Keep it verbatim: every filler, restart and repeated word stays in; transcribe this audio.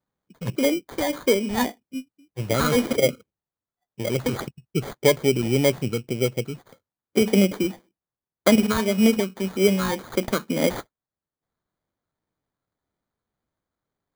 Mi piace, ne? War das, äh, war das der schönste Spot, wo du jemals einen Wettbewerb hattest? Definitiv. Und ich weiß auch nicht, ob das jemals zu toppen ist.